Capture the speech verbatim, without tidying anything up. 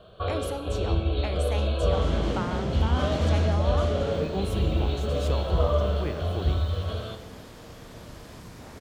二三九二三九八八，加油！本公司以往之绩效不保证未来获利。